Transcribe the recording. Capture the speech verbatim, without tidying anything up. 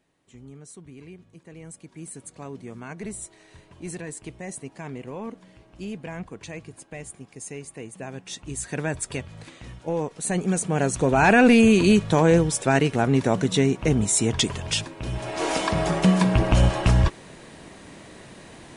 Među njima su bili italijanski pisac Claudio Magris, izraelski pesnik Amir Or i Branko Čekić, pesnik, esejista, izdavač iz Hrvatske. O, sa njima smo razgovarali i to je u stvari glavni događaj emisije Čitač.